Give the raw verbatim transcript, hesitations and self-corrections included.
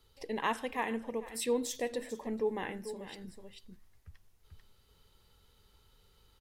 in Afrika eine Produktionsstätte für Kondome einzurichten.